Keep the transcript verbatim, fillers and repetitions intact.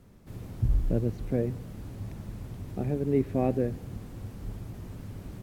Let us pray. Our Heavenly Father,